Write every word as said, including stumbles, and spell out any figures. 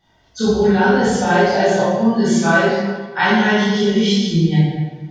Sowohl landesweit als auch bundesweit einheitliche Richtlinien.